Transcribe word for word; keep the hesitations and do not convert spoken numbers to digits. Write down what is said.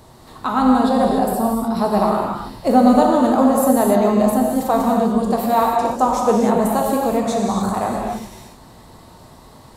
عن ما جرى بالأسهم هذا العام. إذا نظرنا من أول السنة لليوم ال إس أند بي خمسمية مرتفع ثلاثة عشر بالمئة، بس صار في كوركشن مؤخرا.